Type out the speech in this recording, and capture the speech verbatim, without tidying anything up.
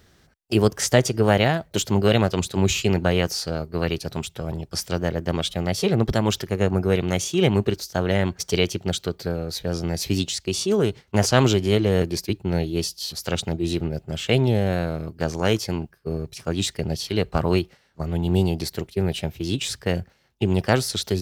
И вот, кстати говоря, то, что мы говорим о том, что мужчины боятся говорить о том, что они пострадали от домашнего насилия, ну, потому что, когда мы говорим насилие, мы представляем стереотипно что-то, связанное с физической силой. На самом же деле, действительно, есть страшно абьюзивные отношения, газлайтинг, психологическое насилие, порой оно не менее деструктивно, чем физическое. И мне кажется, что